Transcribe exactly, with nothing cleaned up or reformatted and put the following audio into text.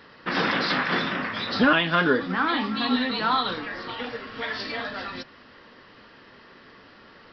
Nine hundred. Nine hundred dollars.